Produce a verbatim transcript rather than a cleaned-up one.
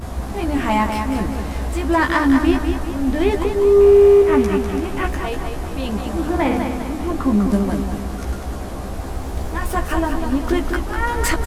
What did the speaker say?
नायनो हायाखैमोन जेब्ला आं बे उन्दै गथ'नि थाखाय बेंकिं होनायखौ नुदोंमोन आसा खालामनायनिख्रुइ गोबां